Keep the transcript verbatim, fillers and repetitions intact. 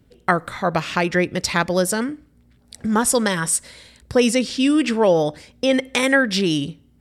our carbohydrate metabolism. Muscle mass plays a huge role in energy